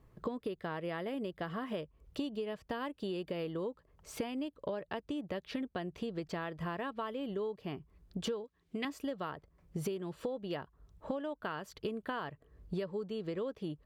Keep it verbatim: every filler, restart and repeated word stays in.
को के कार्यालय ने कहा है कि गिरफ्तार किए गए लोग सैनिक और अति दक्षिणपंथी विचारधारा वाले लोग हैं जो नस्लवाद, ज़ेनोफोबिया, होलोकास्ट इनकार, यहूदी विरोधी